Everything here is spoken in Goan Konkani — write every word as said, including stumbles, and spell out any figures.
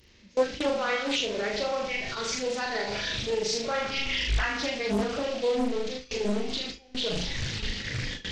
जर बायू शहराच्या वाटेन असले जाल्यार म्युनिसिपालिटी तांचे वेगवेगळे दोन नोटीस फंक्शन